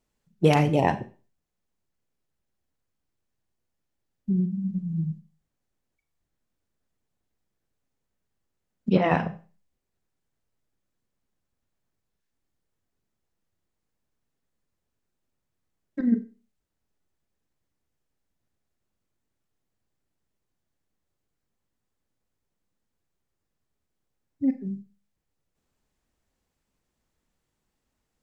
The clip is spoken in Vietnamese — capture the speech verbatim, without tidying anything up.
Dạ dạ. Ừ. Dạ. Ừ. Ừ.